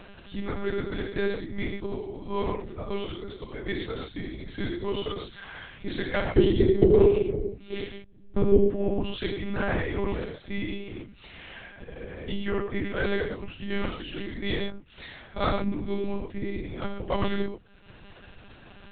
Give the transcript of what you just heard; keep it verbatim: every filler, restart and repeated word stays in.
σε κάποιο γεγονός που ξεκινάει όλη αυτή η γιορτή, θα έλεγα, του Χριστουγέννων στη Σουηδία. Αν δούμε ότι πάμε λίγο